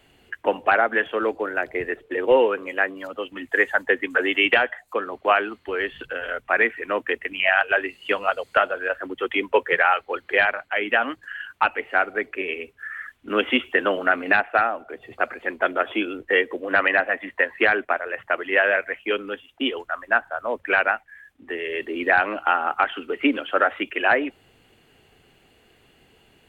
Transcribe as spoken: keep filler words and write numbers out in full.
comparable solo con la que desplegó en el año dos mil tres antes de invadir Irak, con lo cual pues eh, parece, ¿no?, que tenía la decisión adoptada desde hace mucho tiempo, que era golpear a Irán, a pesar de que no existe, ¿no?, una amenaza, aunque se está presentando así eh, como una amenaza existencial para la estabilidad de la región. No existía una amenaza, ¿no?, clara de, de Irán a, a sus vecinos. Ahora sí que la hay.